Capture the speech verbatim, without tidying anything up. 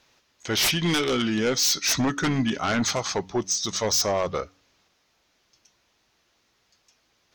Verschiedene Reliefs schmücken die einfach verputzte Fassade.